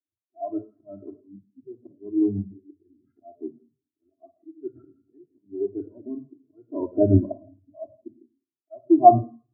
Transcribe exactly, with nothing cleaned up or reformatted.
Arbeitskreis und die Wiederverwirbelung mit dem Status. Eine absolute Präsidentin Borussia Dortmund ist heute auf seinem Abschied. Dazu haben